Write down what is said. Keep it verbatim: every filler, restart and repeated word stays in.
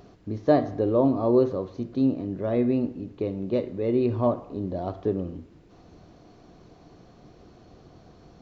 besides the long hours of sitting and driving it can get very hot in the afternoon